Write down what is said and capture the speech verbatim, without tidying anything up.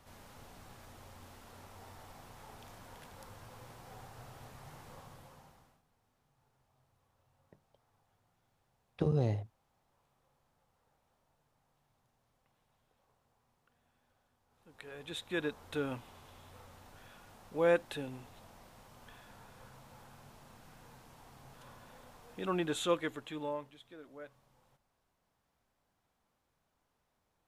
对。Okay, just get it uh, wet, and you don't need to soak it for too long. Just get it wet.